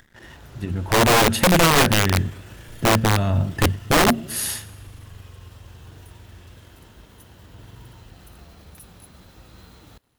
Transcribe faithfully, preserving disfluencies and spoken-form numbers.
이제 좀 건강을 챙겨야 될 때가 됐고,